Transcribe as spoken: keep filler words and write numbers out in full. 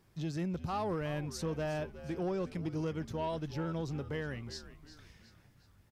is in the power end so that the oil can be delivered to all the journals and the bearings.